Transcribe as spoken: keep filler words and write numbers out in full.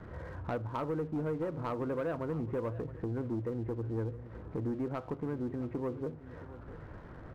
আর ভাগ হলে কি হয়ে যায়, ভাগ হলে পরে আমাদের নিচে বসে, সেই জন্য দুইটাই নিচে বসে যাবে। এই দুই দিয়ে ভাগ করতে গেলে দুইটা নিচে বসবে।